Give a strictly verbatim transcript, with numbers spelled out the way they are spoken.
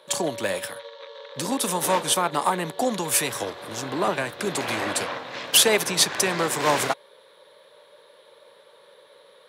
Het grondleger. De route van Valkenswaard naar Arnhem komt door Veghel. Dat is een belangrijk punt op die route. Op zeventien september veroverde